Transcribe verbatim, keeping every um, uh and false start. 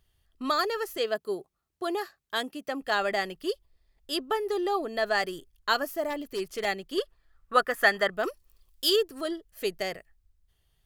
మానవ సేవకు పునః అంకితం కావడానికి, ఇబ్బందుల్లో ఉన్నవారి అవసరాలు తీర్చడానికి ఒక సందర్భం ఈద్ ఉల్ ఫితర్.